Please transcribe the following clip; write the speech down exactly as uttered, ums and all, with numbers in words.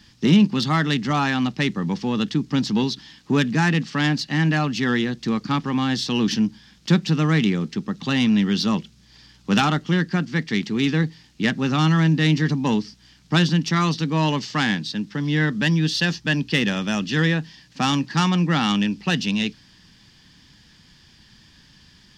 The ink was hardly dry on the paper before the two principals who had guided France and Algeria to a compromise solution took to the radio to proclaim the result. Without a clear-cut victory to either, yet with honor and danger to both, President Charles de Gaulle of France and Premier Ben Youssef Ben Khedda of Algeria found common ground in pledging a